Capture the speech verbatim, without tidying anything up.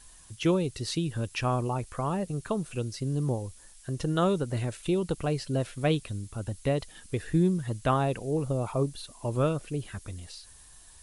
A joy to see her childlike pride and confidence in them all, and to know that they have filled the place left vacant by the dead with whom had died all her hopes of earthly happiness.